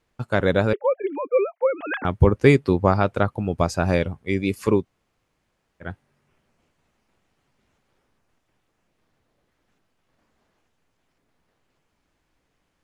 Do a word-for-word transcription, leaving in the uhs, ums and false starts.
Las carreras de cuatrimoto las puede manejar por ti y tú vas atrás como pasajero y disfrutas.